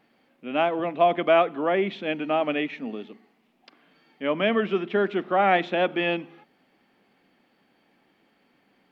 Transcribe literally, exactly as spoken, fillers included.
Tonight we're going to talk about grace and denominationalism. You know, members of the Church of Christ have been